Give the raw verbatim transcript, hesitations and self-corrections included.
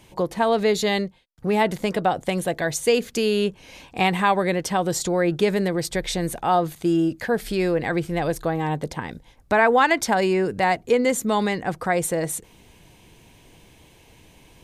local television. We had to think about things like our safety and how we're going to tell the story given the restrictions of the curfew and everything that was going on at the time. But I want to tell you that in this moment of crisis,